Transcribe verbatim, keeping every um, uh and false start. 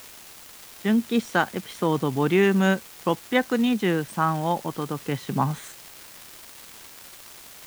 純喫茶エピソードボリュームろっぴゃくにじゅうさんをお届けします。